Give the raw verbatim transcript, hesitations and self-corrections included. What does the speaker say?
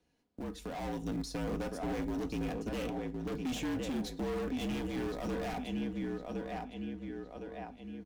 works for all of them, so that's the way we're looking at today. Be sure to explore any of your other apps, any of your other apps, any of your other apps, any of